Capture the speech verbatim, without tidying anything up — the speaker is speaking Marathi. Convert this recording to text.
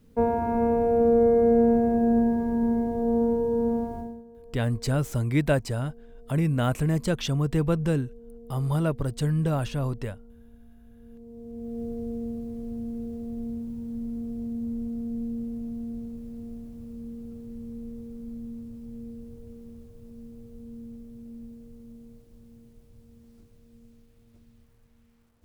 त्यांच्या संगीताच्या आणि नाचण्याच्या क्षमतेबद्दल आम्हाला प्रचंड आशा होत्या.